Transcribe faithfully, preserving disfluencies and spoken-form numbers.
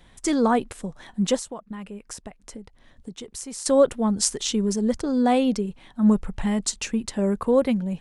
Delightful, and just what Maggie expected. The gypsies saw at once that she was a little lady and were prepared to treat her accordingly.